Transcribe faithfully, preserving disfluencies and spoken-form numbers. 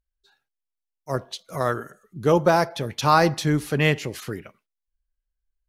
are, are go back to, are tied to financial freedom.